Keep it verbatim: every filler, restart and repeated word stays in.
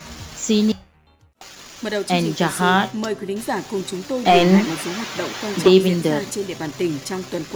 Sini Mở đầu chương trình thời sự, mời quý thính giả cùng chúng tôi điểm lại một số hoạt động quan trọng diễn ra trên địa bàn tỉnh trong tuần qua.